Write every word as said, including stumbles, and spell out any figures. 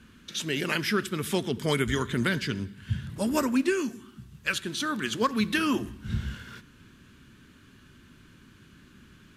me, and I'm sure it's been a focal point of your convention, well, what do we do as conservatives? What do we do?